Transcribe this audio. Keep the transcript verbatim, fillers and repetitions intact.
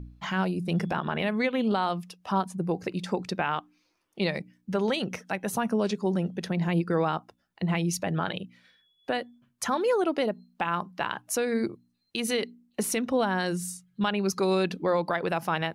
how you think about money. And I really loved parts of the book that you talked about, you know, the link, like the psychological link between how you grew up and how you spend money. But tell me a little bit about that. So is it as simple as money was good, we're all great with our finance,